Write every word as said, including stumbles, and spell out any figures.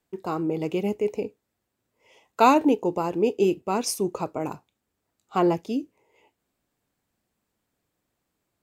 کام میں لگے رہتے تھے۔ کار نکوبار میں ایک بار سوکھا پڑا، حالانکہ